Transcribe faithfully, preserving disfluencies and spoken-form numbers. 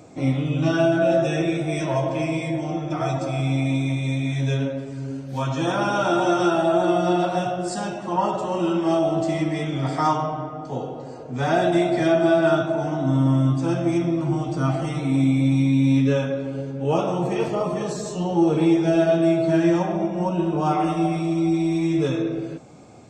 إلا لديه رقيب عتيد وجاءت سكرة الموت بالحق ذلك ما كنت منه تحيد ونفخ في الصور ذلك يوم الوعيد